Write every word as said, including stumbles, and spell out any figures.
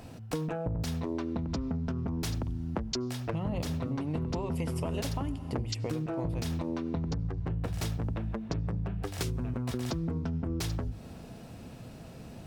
Ha, millet bu festivallere falan gittim hiç böyle bir konser.